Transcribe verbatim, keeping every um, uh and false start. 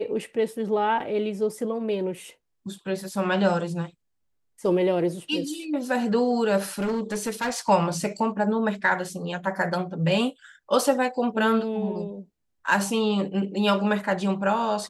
os preços lá, eles oscilam menos. Os preços são melhores, né? São melhores os E preços. de verdura, fruta, você faz como? Você compra no mercado, assim, em atacadão também? Ou você vai comprando, Hum, assim, em em algum mercadinho próximo?